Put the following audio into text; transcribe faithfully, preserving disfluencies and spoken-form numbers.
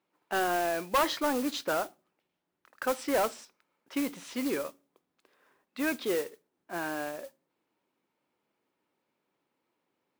Ee, başlangıçta Casillas tweet'i siliyor. Diyor ki ee,